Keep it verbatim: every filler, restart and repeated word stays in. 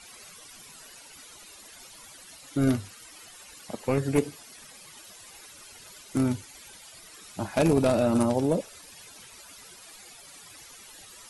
امم كويس جدا. امم حلو ده انا والله.